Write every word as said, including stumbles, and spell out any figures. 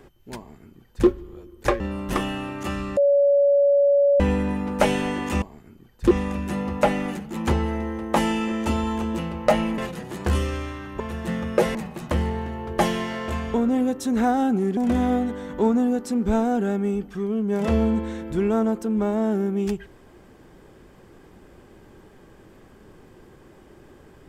One, two, three. One, two. 오늘 같은 하늘이 오면, 오늘 같은 바람이 불면 눌러놨던 마음이